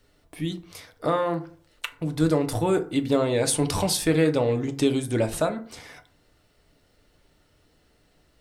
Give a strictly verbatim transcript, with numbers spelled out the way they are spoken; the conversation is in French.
Puis, un ou deux d'entre eux eh bien, sont transférés dans l'utérus de la femme.